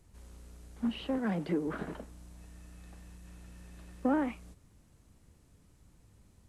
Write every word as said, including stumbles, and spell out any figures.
Well, sure I do. Why?